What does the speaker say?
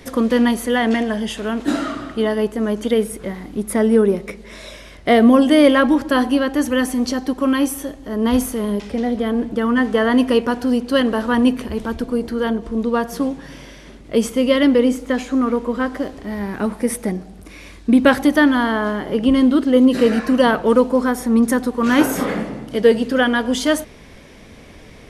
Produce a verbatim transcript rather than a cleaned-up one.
Konten naizela hemen Larresoron iragaiten baitira itzaldi horiek. Molde laburta argi batez beraz entxatuko naiz, naiz Keller jaunak jadanik aipatu dituen, barbanik aipatuko ditudan puntu batzu, eiztegiaren bereiztasun orokorrak aurkezten. Bi partetan eginen dut, lehenik egitura orokorraz mintzatuko naiz, edo egitura nagusiaz.